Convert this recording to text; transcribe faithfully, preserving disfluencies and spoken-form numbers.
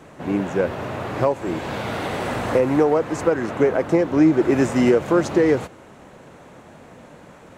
means uh, healthy. And you know what? This sweater is great. I can't believe it. It is the uh, first day of